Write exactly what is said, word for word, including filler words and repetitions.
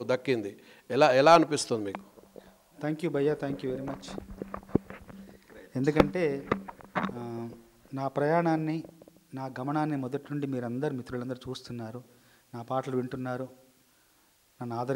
దక్కింది. ఎలా ఎలా అనిపిస్తుంది మీకు? థ్యాంక్ యూ భయ్యా, థ్యాంక్ యూ వెరీ మచ్. ఎందుకంటే నా ప్రయాణాన్ని, నా గమనాన్ని మొదటి నుండి మీరందరు మిత్రులందరూ చూస్తున్నారు, నా పాటలు వింటున్నారు, నన్ను ఆదరి